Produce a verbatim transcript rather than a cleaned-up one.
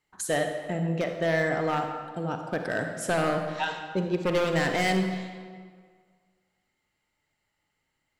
it and get there a lot, a lot quicker. So yeah. Thank you for doing that. And